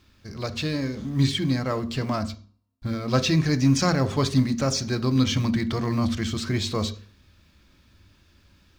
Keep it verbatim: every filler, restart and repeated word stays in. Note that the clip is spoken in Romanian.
la ce misiune erau chemați, la ce încredințare au fost invitați de Domnul și Mântuitorul nostru Iisus Hristos.